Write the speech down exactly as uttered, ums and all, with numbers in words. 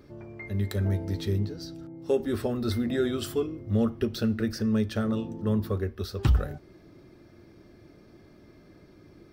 and you can make the changes. Hope you found this video useful. More tips and tricks in my channel. Don't forget to subscribe.